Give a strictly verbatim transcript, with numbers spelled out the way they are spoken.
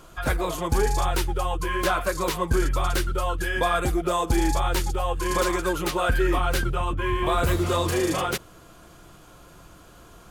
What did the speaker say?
Так должно быть, барыгу долды. Да, так должно быть, барыгу долды. Барыгу долды, барыгу долды. Барыга должен платить, барыгу долды. Барыгу долды.